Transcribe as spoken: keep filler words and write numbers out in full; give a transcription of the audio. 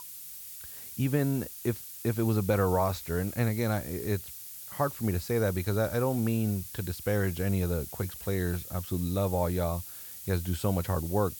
even if if it was a better roster, and, and again, I, it's hard for me to say that because I, I don't mean to disparage any of the Quakes players. I absolutely love all y'all. You guys do so much hard work.